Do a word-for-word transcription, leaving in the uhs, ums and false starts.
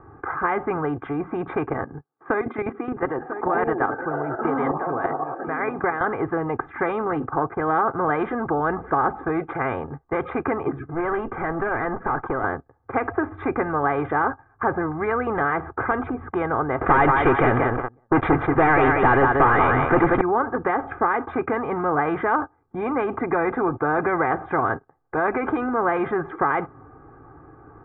surprisingly juicy chicken. So juicy that it squirted us when we bit into it. Mary Brown is an extremely popular Malaysian-born fast food chain. Their chicken is really tender and succulent. Texas Chicken Malaysia has a really nice crunchy skin on their fried, fried chicken, chicken, which is very, very satisfying. satisfying. But if you want the best fried chicken in Malaysia, you need to go to a burger restaurant. Burger King Malaysia's fried